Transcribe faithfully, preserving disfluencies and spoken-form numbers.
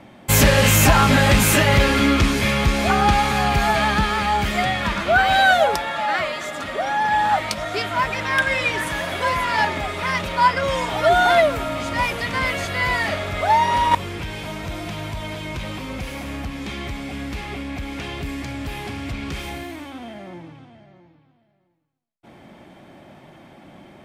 Zusammen sind. Oh, yeah. Woo! Echt? Die Fucking Marys grüßen mit Malu und fünf Städte Milchschnitt.